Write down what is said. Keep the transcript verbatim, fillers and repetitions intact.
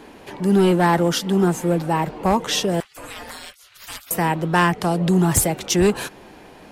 Dunajváros, Dunaföldvár, Paks, Szárd, Báta, Dunaszekcső.